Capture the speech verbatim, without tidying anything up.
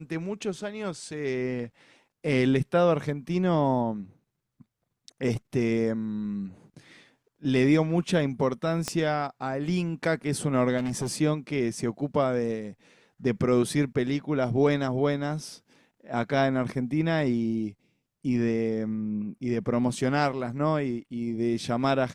durante muchos años eh, el Estado argentino este, mm, le dio mucha importancia al INCA, que es una organización que se ocupa de, de producir películas buenas, buenas, acá en Argentina y, y, de, mm, y de promocionarlas, ¿no? Y, y de llamar a,